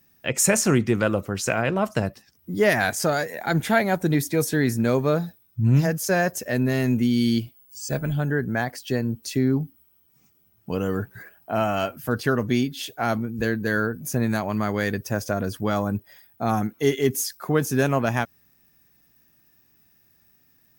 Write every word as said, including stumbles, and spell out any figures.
accessory developers. I love that. Yeah, so I, I'm trying out the new SteelSeries Nova mm-hmm. headset, and then the seven hundred Max Gen two, whatever, uh, for Turtle Beach. Um, they're they're sending that one my way to test out as well, and um, it, it's coincidental to have